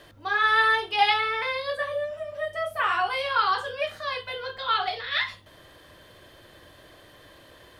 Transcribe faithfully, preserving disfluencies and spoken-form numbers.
มาแกจะให้ฉันเป็นเพื่อนเจ้าสาวเลยเหรอฉันไม่เคยเป็นมาก่อนเลยนะ